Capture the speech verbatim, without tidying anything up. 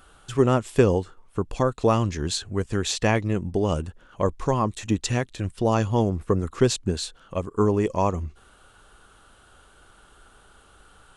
were not filled for park loungers with their stagnant blood are prompt to detect and fly home from the crispness of early autumn.